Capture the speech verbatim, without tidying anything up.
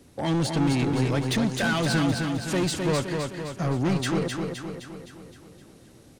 almost immediately, like two thousand Facebook uh, retweets.